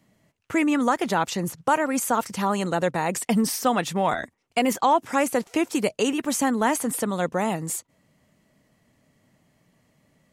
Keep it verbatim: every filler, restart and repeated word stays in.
premium luggage options, buttery soft Italian leather bags, and so much more. And is all priced at fifty to eighty percent less than similar brands.